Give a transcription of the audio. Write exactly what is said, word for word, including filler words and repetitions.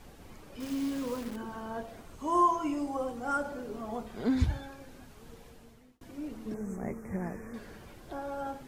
You are not, oh, you are not alone. Oh my God.